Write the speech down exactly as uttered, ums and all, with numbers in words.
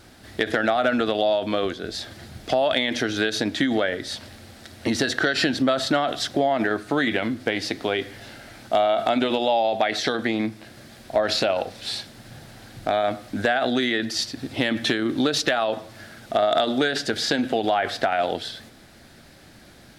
if they're not under the law of Moses? Paul answers this in two ways. He says Christians must not squander freedom, basically, uh, under the law by serving ourselves. Uh, that leads him to list out uh, a list of sinful lifestyles.